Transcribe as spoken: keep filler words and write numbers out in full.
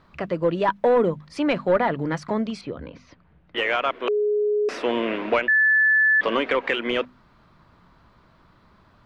Categoría oro, si mejora algunas condiciones. Llegar a Playa es un buen... ¿no? Y creo que el mío...